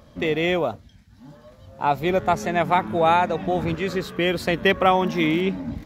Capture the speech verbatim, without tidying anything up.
Tereua. A vila está sendo evacuada, o povo em desespero, sem ter para onde ir.